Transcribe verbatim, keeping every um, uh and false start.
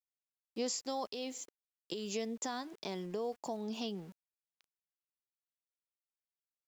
Yusnor Ef, Adrian Tan, and Loh Kok Heng.